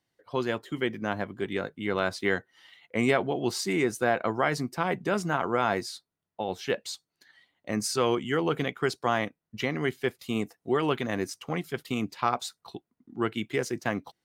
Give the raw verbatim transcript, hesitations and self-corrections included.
Jose Altuve did not have a good year last year. And yet what we'll see is that a rising tide does not rise all ships. And so you're looking at Kris Bryant, January fifteenth. We're looking at his twenty fifteen Topps rookie P S A ten